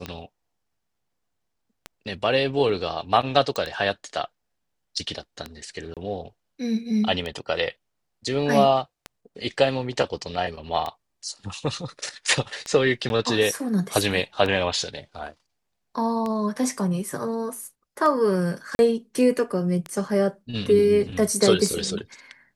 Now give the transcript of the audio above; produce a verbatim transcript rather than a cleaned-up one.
その、ね、バレーボールが漫画とかで流行ってた時期だったんですけれども、うんうん。アニメとかで。自分はい。は一回も見たことないまま、そのそう、そういう気持ちあ、でそうなんです始め、ね。始めましたね。はい。ああ、確かに、その、多分、配給とかめっちゃ流行っうんうんうんうてたん。時代そうです、そうです、そうですよね。です。